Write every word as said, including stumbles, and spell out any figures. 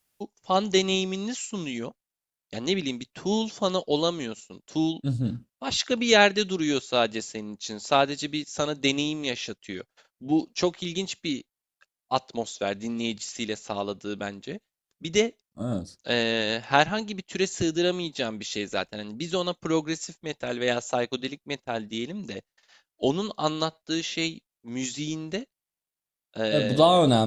fan deneyimini sunuyor. Yani ne bileyim bir Tool fanı olamıyorsun. Tool Hı hı. başka bir yerde duruyor sadece senin için. Sadece bir sana deneyim yaşatıyor. Bu çok ilginç bir atmosfer dinleyicisiyle sağladığı bence. Bir de Evet. eee, herhangi bir türe sığdıramayacağım bir şey zaten. Hani biz ona progresif metal veya psikodelik metal diyelim de onun anlattığı şey müziğinde Evet, bu eee, daha önemli.